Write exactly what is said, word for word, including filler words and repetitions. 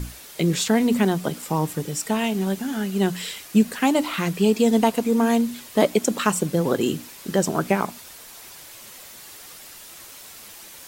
and you're starting to kind of like fall for this guy, and you're like, oh, you know, you kind of had the idea in the back of your mind that it's a possibility it doesn't work out.